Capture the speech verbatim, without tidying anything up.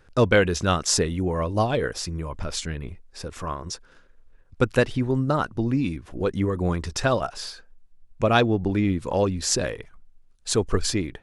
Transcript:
"Albert does not say you are a liar, Signor Pastrini," said Franz, "but that he will not believe what you are going to tell us. But I will believe all you say, so proceed."